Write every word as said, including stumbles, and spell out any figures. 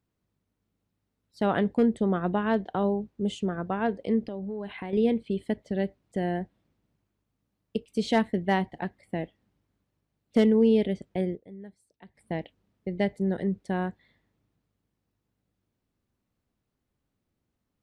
سواء كنتوا مع بعض أو مش مع بعض، أنت وهو حاليا في فترة اكتشاف الذات أكثر، تنوير النفس أكثر، بالذات أنه أنت